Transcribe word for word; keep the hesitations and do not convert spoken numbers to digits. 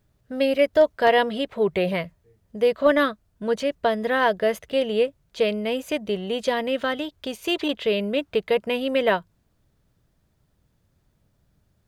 मेरे तो करम ही फूटे हैं। देखो ना, मुझे पंद्रह अगस्त के लिए चेन्नई से दिल्ली जाने वाली किसी भी ट्रेन में टिकट नहीं मिला।